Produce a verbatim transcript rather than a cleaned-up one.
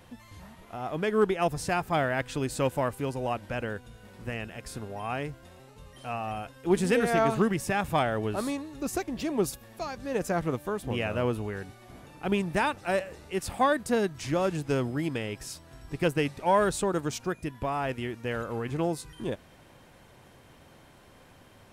Uh, Omega Ruby Alpha Sapphire actually so far feels a lot better than X and Y. Uh, which is yeah. interesting because Ruby Sapphire was... I mean, the second gym was five minutes after the first one. Yeah, though. That was weird. I mean, that uh, it's hard to judge the remakes because they are sort of restricted by the, their originals. Yeah.